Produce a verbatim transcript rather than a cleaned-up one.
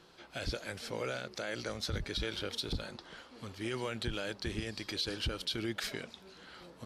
Also ein voller Teil unserer Gesellschaft zu sein. Und wir wollen die Leute hier in die Gesellschaft zurückführen.